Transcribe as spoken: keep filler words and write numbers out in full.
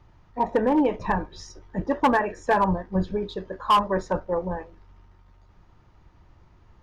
After many attempts, a diplomatic settlement was reached at the Congress of Berlin.